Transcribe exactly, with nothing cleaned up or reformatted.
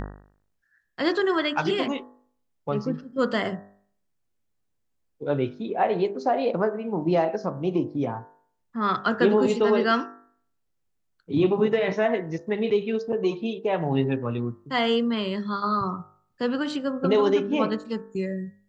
अच्छा तूने वो अभी देखी तो है, कोई। कौन ये सी? कुछ कुछ होता है। पूरा देखी? अरे ये तो सारी एवरग्रीन मूवी है, तो सबने देखी यार। हाँ, और ये कभी मूवी खुशी तो कभी गम। ये मूवी तो ऐसा है, जिसने नहीं देखी उसने देखी क्या मूवी है बॉलीवुड की। सही में हाँ, कभी खुशी कभी गम तूने तो वो मुझे देखी है? बहुत अच्छी लगती है।